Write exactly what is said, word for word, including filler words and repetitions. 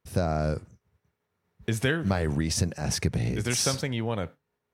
the is there my recent escapades. Is there something you want to